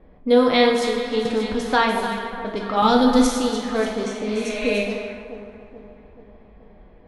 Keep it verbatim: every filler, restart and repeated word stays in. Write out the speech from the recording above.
No answer came from Poseidon, but the god of the sea heard his daily prayer.